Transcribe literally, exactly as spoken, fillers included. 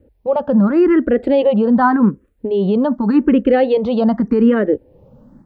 உனக்கு நுரையீரல் பிரச்சனைகள் இருந்தாலும் நீ இன்னும் புகைப்பிடிக்கிறாய் என்று எனக்கு தெரியாது.